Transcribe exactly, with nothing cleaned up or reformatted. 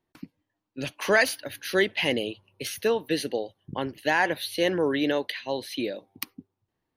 The crest of Tre Penne is still visible on that of San Marino Calcio.